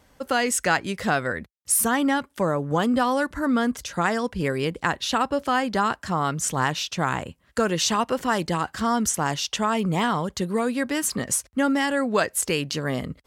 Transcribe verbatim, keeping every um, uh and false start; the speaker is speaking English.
Shopify's got you covered. Sign up for a one dollar per month trial period at shopify.com slash try. Go to shopify.com slash try now to grow your business, no matter what stage you're in.